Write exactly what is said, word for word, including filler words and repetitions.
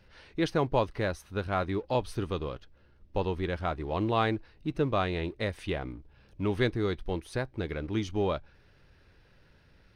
Este é um podcast da Rádio Observador. Pode ouvir a rádio online e também em F M. noventa e oito ponto sete na Grande Lisboa